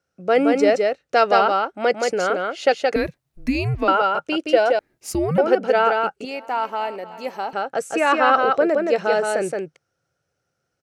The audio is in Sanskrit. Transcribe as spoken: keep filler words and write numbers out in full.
बञ्जर्, तवा, मच्ना, शकर्, देन्वा अपि च सोनभद्रा इत्येताः नद्यः अस्याः उपनद्यः सन्ति।